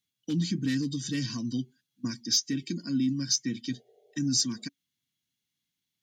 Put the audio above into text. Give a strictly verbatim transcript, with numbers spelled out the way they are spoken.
Ongebreidelde vrijhandel maakt de sterken alleen maar sterker en de zwakken.